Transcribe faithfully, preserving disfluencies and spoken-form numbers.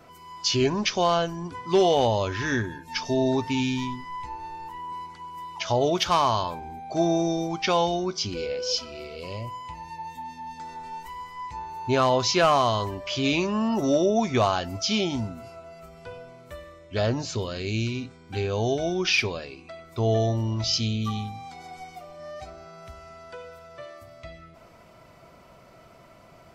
晴川落日初低，惆怅孤舟解斜。鸟向平无远近，人随流水东西。